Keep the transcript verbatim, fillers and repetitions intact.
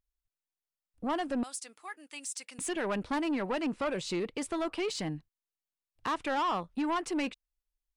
One of the most important things to consider when planning your wedding photo shoot is the location. After all, you want to make